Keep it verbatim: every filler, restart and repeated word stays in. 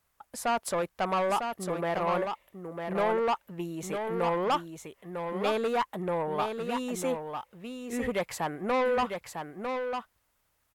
saat soittamalla, saat numeroon nolla viisi nolla neljä nolla viisi yhdeksän nolla